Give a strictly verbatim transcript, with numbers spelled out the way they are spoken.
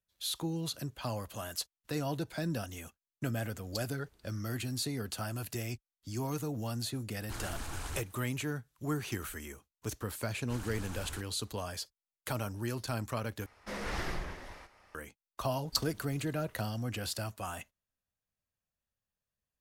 Schools and power plants, they all depend on you. No matter the weather, emergency, or time of day, you're the ones who get it done. At Grainger, we're here for you with professional-grade industrial supplies. Count on real-time product delivery. Call, click Grainger dot com, or just stop by.